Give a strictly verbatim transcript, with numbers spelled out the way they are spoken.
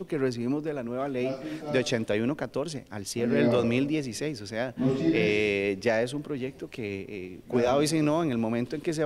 que recibimos de la nueva ley de ochenta y uno catorce al cierre del dos mil dieciséis, o sea, eh, ya es un proyecto que, eh, cuidado y si no, en el momento en que se